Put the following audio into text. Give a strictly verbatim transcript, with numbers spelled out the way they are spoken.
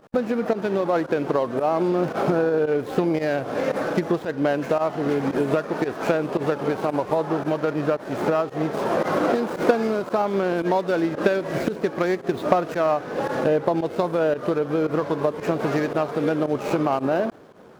Będziemy kontynuowali ten program w sumie w kilku segmentach, w zakupie sprzętu, w zakupie samochodów, modernizacji strażnic, więc ten sam model i te wszystkie projekty wsparcia pomocowe, które były w roku dwa tysiące dziewiętnastym, będą utrzymane.